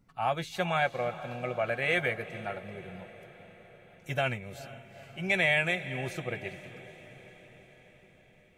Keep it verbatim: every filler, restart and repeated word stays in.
ആവശ്യമായ പ്രവർത്തനങ്ങൾ വളരെ വേഗത്തിൽ നടന്നു വരുന്നു. ഇതാണ് ന്യൂസ്. ഇങ്ങനെയാണ് ന്യൂസ് പ്രചരിക്കുന്നത്.